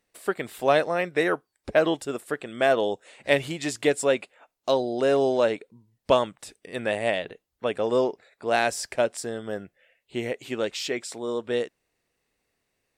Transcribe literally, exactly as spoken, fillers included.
freaking Flightline, they are pedal to the freaking metal, and he just gets like a little like bumped in the head, like a little glass cuts him, and he he like shakes a little bit.